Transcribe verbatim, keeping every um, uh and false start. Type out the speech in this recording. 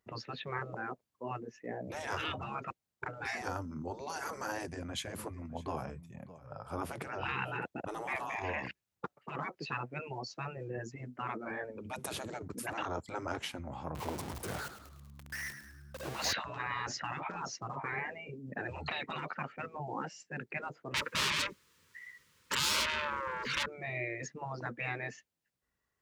ما توصلش معايا العياط خالص يعني لا يا عم، بصراحة. لا يا عم والله يا عم عادي، انا شايفه ان الموضوع عادي يعني. على فكره لا لا لا، انا مره ما اتفرجتش على فيلم وصلني لهذه الدرجة يعني. طب انت شكلك بتتفرج على افلام اكشن وحركات وبتاع. بص هو أنا الصراحة الصراحة يعني يعني ممكن يكون أكتر فيلم مؤثر كده اتفرجت عليه فيلم اسمه ذا بيانست.